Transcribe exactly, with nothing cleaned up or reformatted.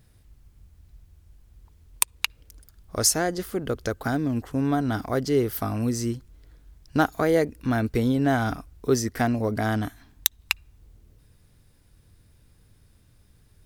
Ɔsagyefo Doctor Kwame Nkrumah na ɔgye fanwuzi na ɔyɛ mampanyin a ozikan wɔ Ghana.